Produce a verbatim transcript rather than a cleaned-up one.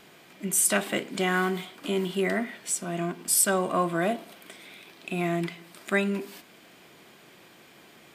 and stuff it down in here so I don't sew over it, and bring